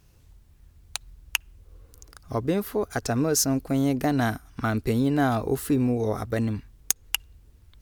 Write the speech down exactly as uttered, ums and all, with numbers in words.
Ɔbɛnfo Atamelson kwenye Ghana mampanyin a ofiri mu wɔ aba no mu.